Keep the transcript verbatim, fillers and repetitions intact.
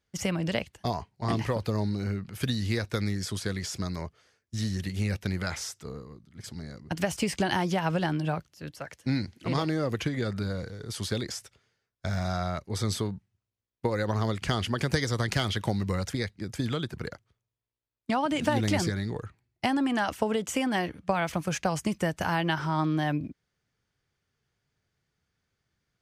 Det ser man ju direkt. Ja, och han Eller? pratar om hur friheten i socialismen och girigheten i väst. Och liksom är... Att Västtyskland är djävulen, rakt utsagt. Mm. Ja, men han är ju övertygad eh, socialist. Eh, och sen så börjar man han väl kanske, man kan tänka sig att han kanske kommer börja tvek, tvivla lite på det. Ja, det är verkligen. Går. En av mina favoritscener bara från första avsnittet är när han... Eh,